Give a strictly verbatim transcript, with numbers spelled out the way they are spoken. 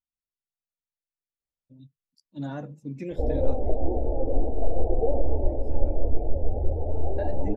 انا عارف، اديني اختيارات طيب. لا اديني